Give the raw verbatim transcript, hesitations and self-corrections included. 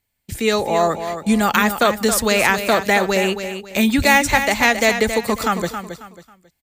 feel, or you know, I felt this way, I felt that way, and you guys have to have that difficult conversation.